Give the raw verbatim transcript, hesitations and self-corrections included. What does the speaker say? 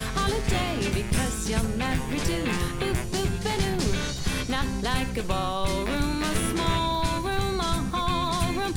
holiday because you're married to boop boop a doo. Not like a ballroom, a small room, a hall room,